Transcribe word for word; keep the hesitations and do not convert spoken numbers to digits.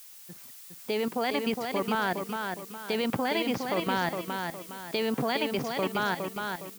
They've been planning this for months. They've been planning this for months. They've been planning this for months.